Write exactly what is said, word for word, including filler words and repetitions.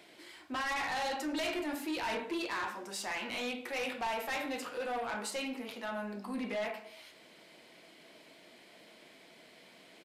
Maar uh, toen bleek het een V I P-avond te zijn en je kreeg bij vijfendertig euro aan besteding kreeg je dan een goodiebag.